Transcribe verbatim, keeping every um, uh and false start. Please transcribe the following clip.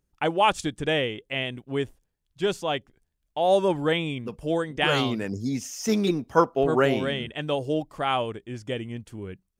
I watched it today, and with just like all the rain the pouring down. Rain, and he's singing Purple, Purple Rain. Rain. And the whole crowd is getting into it.